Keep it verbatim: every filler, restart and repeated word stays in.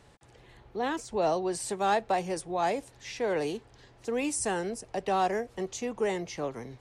Lasswell was survived by his wife, Shirley, three sons, a daughter, and two grandchildren.